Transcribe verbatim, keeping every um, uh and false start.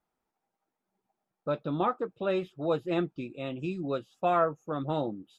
But the marketplace was empty, and he was far from homes.